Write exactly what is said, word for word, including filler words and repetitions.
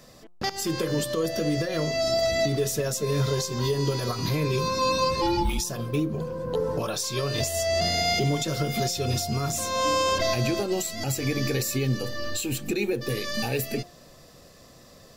Si te gustó este video y deseas seguir recibiendo el Evangelio, misa en vivo, oraciones y muchas reflexiones más, ayúdanos a seguir creciendo. Suscríbete a este canal.